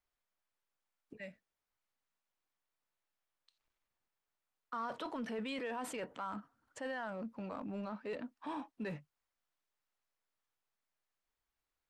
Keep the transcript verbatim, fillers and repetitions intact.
네. 아, 조금 대비를 하시겠다. 최대한 뭔가, 뭔가, 예. 헉, 네.